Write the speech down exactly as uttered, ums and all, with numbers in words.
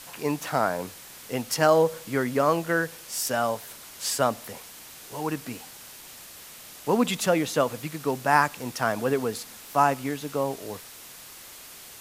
in time and tell your younger self something, what would it be? What would you tell yourself if you could go back in time, whether it was five years ago or